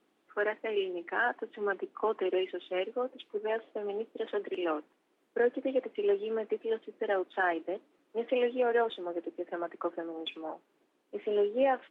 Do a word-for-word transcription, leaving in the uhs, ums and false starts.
Φορά στα ελληνικά το σημαντικότερο ίσως έργο της σπουδαίας φεμινίστριας Αντριλότ. Πρόκειται για τη συλλογή με τίτλο Sister Outsider, μια συλλογή ορόσημο για το θεματικό φεμινισμό. Η συλλογή αυτή